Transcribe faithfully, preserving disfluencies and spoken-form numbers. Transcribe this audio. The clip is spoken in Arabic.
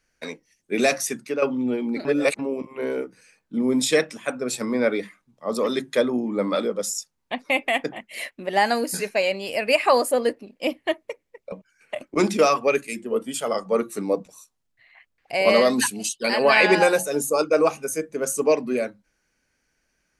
يعني ريلاكسد كده، وبنكمل لحم ون... ونشات لحد ما شمينا ريحه. عاوز اقول لك كلوا لما قالوا بس. بالهنا والشفا، يعني الريحة وصلتني. وانت بقى اخبارك ايه؟ انت ما قلتليش على اخبارك في المطبخ. وانا آه، بقى مش مش يعني هو عيب ان انا انا اسال السؤال ده لواحده ست، بس برضه يعني.